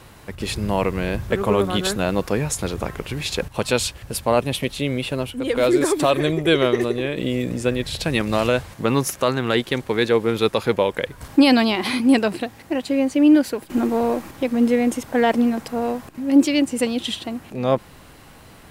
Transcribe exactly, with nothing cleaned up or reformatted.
jakieś normy ekologiczne, no to jasne, że tak, oczywiście. Chociaż spalarnia śmieci mi się na przykład nie kojarzy z czarnym dymem, no nie? I, i zanieczyszczeniem, no ale będąc totalnym laikiem powiedziałbym, że to chyba okej. Okay. Nie, no nie, nie dobre. Raczej więcej minusów, no bo jak będzie więcej spalarni, no to będzie więcej zanieczyszczeń. No